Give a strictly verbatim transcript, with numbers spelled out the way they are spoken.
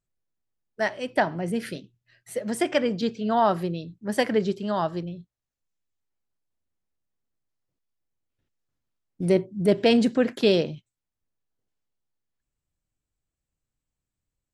É, então, mas enfim. Cê- Você acredita em OVNI? Você acredita em OVNI? De- depende por quê.